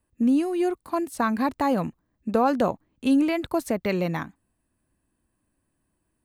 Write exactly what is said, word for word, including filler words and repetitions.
New York ᱠᱷᱚᱱ ᱥᱟᱸᱜᱷᱟᱨ ᱛᱟᱭᱚᱢ ᱫᱚᱞ ᱫᱚ ᱤᱝᱞᱮᱱᱰ ᱠᱚ ᱥᱮᱴᱮᱨ ᱞᱮᱱᱟ ᱾